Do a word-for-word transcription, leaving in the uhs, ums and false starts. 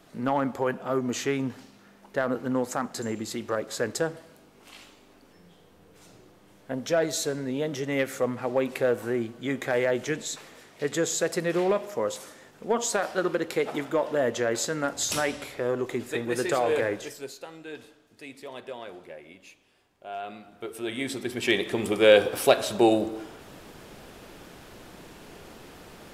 nine point oh machine down at the Northampton E B C Brake Centre. And Jason, the engineer from Haweka, the U K agents, is just setting it all up for us. What's that little bit of kit you've got there, Jason? That snake uh, looking thing with a dial a, gauge? This is a standard D T I dial gauge, um, but for the use of this machine it comes with a, a flexible